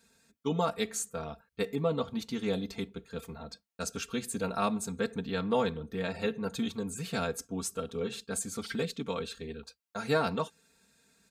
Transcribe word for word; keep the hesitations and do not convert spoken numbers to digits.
Dummer Ex-Star, der immer noch nicht die Realität begriffen hat. Das bespricht sie dann abends im Bett mit ihrem Neuen und der erhält natürlich einen Sicherheitsboost dadurch, dass sie so schlecht über euch redet. Ach ja, noch